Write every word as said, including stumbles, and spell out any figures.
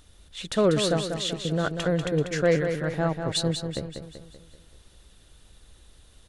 She told herself that she could not turn to a traitor for help or sympathy.